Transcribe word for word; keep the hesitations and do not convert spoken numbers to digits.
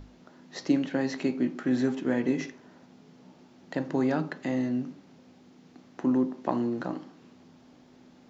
Steamed Rice Cake with Preserved Radish, Tempoyak and Pulut Panggang